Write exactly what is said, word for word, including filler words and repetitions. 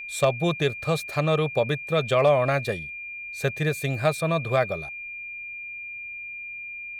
ସବୁ ତୀର୍ଥସ୍ଥାନରୁ ପବିତ୍ର ଜଳ ଅଣାଯାଇ, ସେଥିରେ ସିଂହାସନ ଧୁଆଗଲା ।